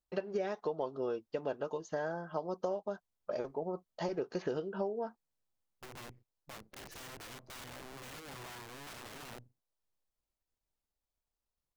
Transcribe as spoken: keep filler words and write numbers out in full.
đánh giá của mọi người cho mình nó cũng sẽ không có tốt á, và em cũng không thấy được cái sự hứng thú á.